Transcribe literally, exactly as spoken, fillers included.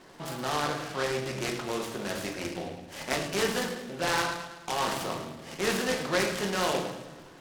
Not afraid to get close to messy people. And isn't that awesome? Isn't it great to know